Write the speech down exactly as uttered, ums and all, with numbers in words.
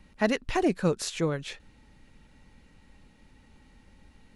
Had it petticoats, George?